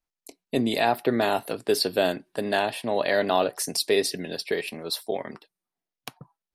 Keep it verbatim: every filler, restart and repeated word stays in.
In the aftermath of this event, the National Aeronautics and Space Administration was formed.